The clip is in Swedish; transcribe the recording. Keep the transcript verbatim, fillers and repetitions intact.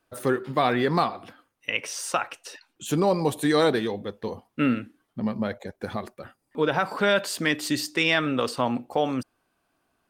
för varje mall. Exakt. Så någon måste göra det jobbet då, mm. när man märker att det haltar. Och det här sköts med ett system då som kom